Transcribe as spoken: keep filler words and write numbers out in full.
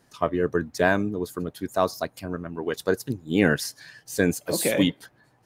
Javier Bardem. That was from the two thousands. I can't remember which, but it's been years since a okay. sweep